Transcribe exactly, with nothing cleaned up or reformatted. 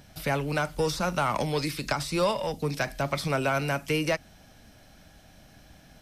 fer alguna cosa de, o modificació o contractar personal de neteja.